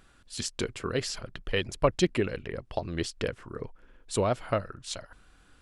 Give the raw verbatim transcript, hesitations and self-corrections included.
Sister Teresa depends particularly upon Miss Devereux, so I've heard, sir.